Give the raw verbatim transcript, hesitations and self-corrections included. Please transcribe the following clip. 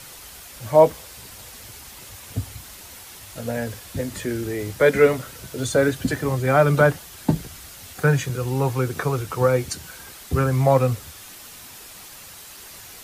hob, and then into the bedroom. As I say, this particular one's the island bed. Furnishings are lovely, the colours are great, really modern.